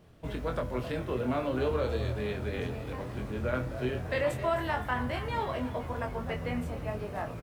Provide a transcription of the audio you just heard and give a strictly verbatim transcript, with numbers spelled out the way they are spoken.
Un cincuenta por ciento de mano de obra de, de, de, de actividad. ¿Sí? ¿Pero es por la pandemia o, en, o por la competencia que ha llegado?